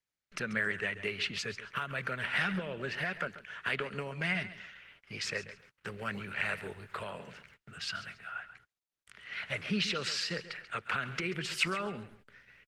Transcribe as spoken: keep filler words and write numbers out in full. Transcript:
to Mary that day. She said, how am I going to have all this happen? I don't know a man. He said, the one you have will be called the Son of God. And he shall sit upon David's throne,